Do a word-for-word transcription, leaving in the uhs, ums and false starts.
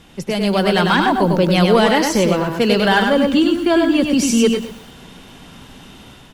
Este año va de la mano con Peñaguara, se va a celebrar del quince al diecisiete.